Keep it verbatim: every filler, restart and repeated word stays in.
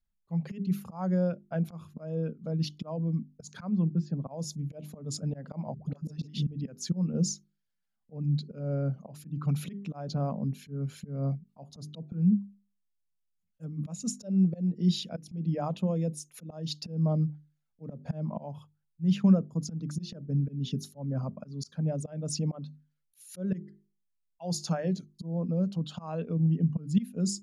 konkret die Frage einfach, weil, weil ich glaube, es kam so ein bisschen raus, wie wertvoll das Enneagramm auch tatsächlich in Mediation ist und äh, auch für die Konfliktleiter und für, für auch das Doppeln. Ähm, was ist denn, wenn ich als Mediator jetzt vielleicht, Tillmann oder Pam, auch nicht hundertprozentig sicher bin, wenn ich jetzt vor mir habe? Also es kann ja sein, dass jemand völlig austeilt, so ne, total irgendwie impulsiv ist